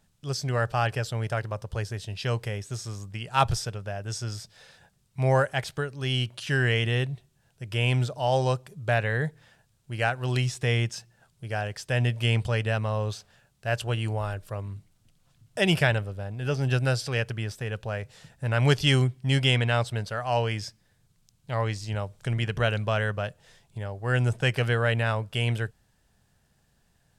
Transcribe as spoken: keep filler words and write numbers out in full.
listened to our podcast when we talked about the PlayStation Showcase. This is the opposite of that. This is more expertly curated. The games all look better. We got release dates. We got extended gameplay demos. That's what you want from any kind of event. It doesn't just necessarily have to be a state of play. And I'm with you. New game announcements are always, always, you know, going to be the bread and butter. But, you know, we're in the thick of it right now. Games are